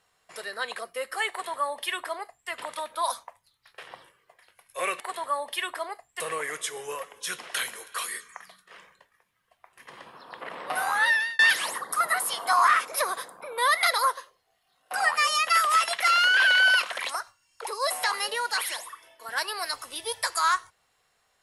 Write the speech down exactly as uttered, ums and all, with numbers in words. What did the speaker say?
後で何かでかいことが起きるかもってことと、あなたことが起きるかもっての予兆はじゅったいの影。うわー、この振動はちょ、なんなのこの世の終わりかー。どうしたメリオダス、柄にもなくビビったか。